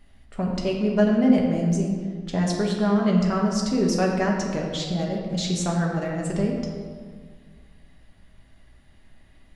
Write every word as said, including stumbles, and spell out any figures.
"'Twon't take me but a minute, Mamsie. Jasper's gone, and Thomas too, so I've got to go," she added, as she saw her mother hesitate.